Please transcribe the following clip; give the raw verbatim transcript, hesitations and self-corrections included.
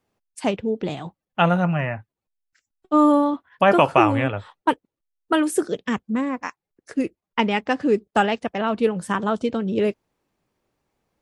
ใช้ธูปแล้วอ้าวแล้วทำไงอ่ะเออไหว้เปล่าๆเงี้ยเหรอมันมันรู้สึกอึดอัดมากอ่ะคืออันเนี้ยก็คือตอนแรกจะไปเล่าที่โรงศาลเล่าที่ตรงนี้เลย